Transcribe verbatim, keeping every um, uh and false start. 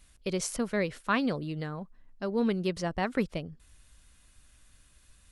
It is so very final, you know. A woman gives up everything.